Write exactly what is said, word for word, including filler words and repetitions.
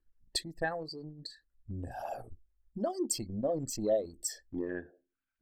two thousand? No. nineteen ninety-eight. Yeah.